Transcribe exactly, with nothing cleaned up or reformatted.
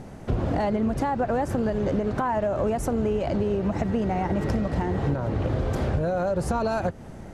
للمتابع ويصل للقارئ ويصل لمحبينا يعني في كل مكان. نعم. رسالة